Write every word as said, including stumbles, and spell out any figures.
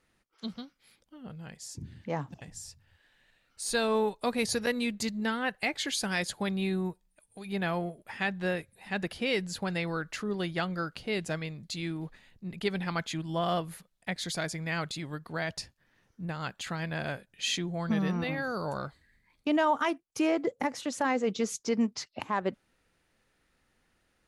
Mm-hmm. Oh, nice. Yeah. Nice. So, okay, so then you did not exercise when you, you know, had the had the kids when they were truly younger kids. I mean, do you, given how much you love exercising now, do you regret not trying to shoehorn it hmm. in there, or? You know, I did exercise. I just didn't have it